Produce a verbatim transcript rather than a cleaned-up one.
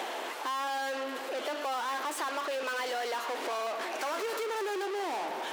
Um, ito po, ah, kasama ko yung mga lola ko po. Tawagin natin mga lola mo.